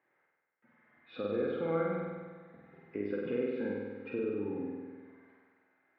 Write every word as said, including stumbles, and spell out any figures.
So this one is adjacent to